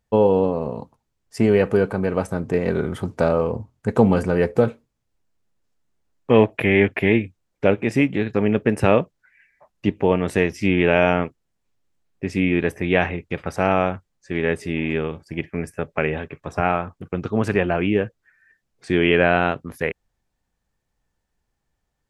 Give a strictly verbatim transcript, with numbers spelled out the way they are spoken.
sí hubiera podido cambiar bastante el resultado de cómo es la vida actual. Ok, ok. Claro que sí, yo también lo he pensado. Tipo, no sé, si hubiera decidido ir a este viaje, ¿qué pasaba? Si hubiera decidido seguir con esta pareja, ¿qué pasaba? De pronto, ¿cómo sería la vida? Si hubiera, no sé,